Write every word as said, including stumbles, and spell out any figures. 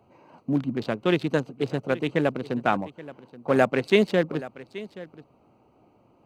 múltiples actores y esta, esa estrategia la presentamos con la presencia del presidente